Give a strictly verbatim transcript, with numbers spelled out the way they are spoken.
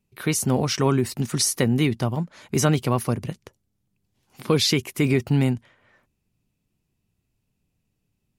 Chris nå å slå luften fullstendig ut av ham hvis han ikke var forberedt. Forsiktig, gutten min.